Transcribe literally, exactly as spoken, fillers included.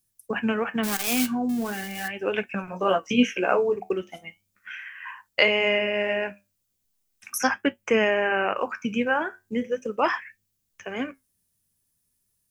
واحنا روحنا معاهم، وعايز اقول لك كان الموضوع لطيف في الاول وكله تمام. آه صاحبة آه اختي دي بقى نزلت البحر. تمام.